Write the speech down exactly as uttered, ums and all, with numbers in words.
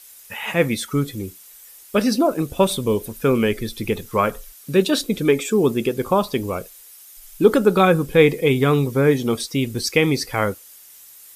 a heavy scrutiny. But it's not impossible for filmmakers to get it right. They just need to make sure they get the casting right. Look at the guy who played a young version of Steve Buscemi's character.